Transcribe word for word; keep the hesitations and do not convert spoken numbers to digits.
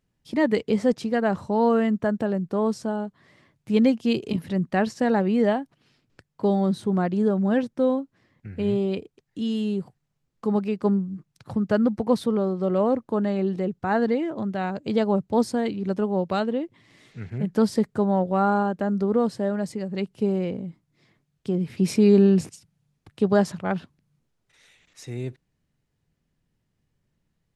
Imagínate, esa chica tan joven, tan talentosa, tiene que enfrentarse a la vida con su marido muerto Ujú. eh, y como que con- juntando un poco su lo- dolor con el del padre, onda, ella como esposa y el otro como padre. Ujú. Entonces, como guau, tan duro, o sea, es una cicatriz que, que difícil s- que pueda cerrar. Sí,